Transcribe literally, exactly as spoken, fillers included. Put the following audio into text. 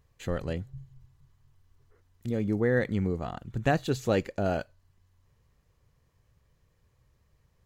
shortly. You know, you wear it and you move on. But that's just like a